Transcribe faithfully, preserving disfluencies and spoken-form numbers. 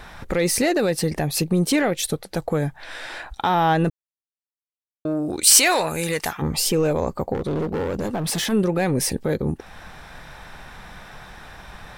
происследовать или там сегментировать что-то такое. А у сео или там C-левела какого-то другого, да, там совершенно другая мысль, поэтому...